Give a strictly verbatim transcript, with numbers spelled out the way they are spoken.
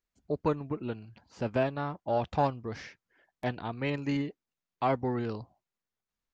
open woodland, savanna or thornbush, and are mainly arboreal.